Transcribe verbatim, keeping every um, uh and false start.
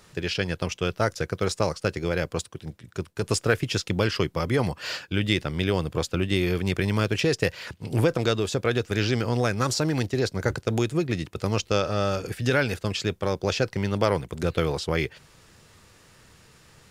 решение о том, что эта акция, которая стала, кстати говоря, просто катастрофически большой по объему, людей, там миллионы просто людей в ней принимают участие. В этом году все пройдет в режиме онлайн. Нам самим интересно, как это будет выглядеть, потому что э, федеральная, в том числе площадка Минобороны, подготовила свои